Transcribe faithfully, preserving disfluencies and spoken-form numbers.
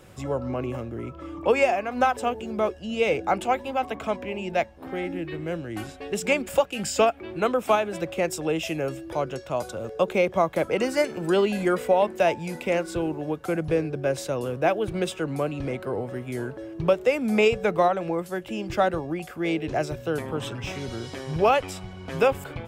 you are money hungry. Oh yeah, and I'm not talking about E A. I'm talking about the company that created the memories. This game fucking sucks. Number five is the cancellation of Project Alta. Okay, PopCap, it isn't really your fault that you canceled what could have been the bestseller. That was Mister Moneymaker over here. But they made the Garden Warfare team try to recreate it as a third-person shooter. What the f